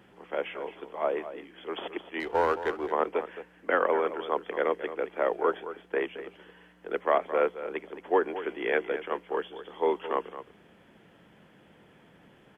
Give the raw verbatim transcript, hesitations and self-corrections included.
professional's advice. You sort of skip New York and move on to Maryland or something. I don't think that's how it works at this stage in, in the process. I think it's important for the anti-Trump forces to hold Trump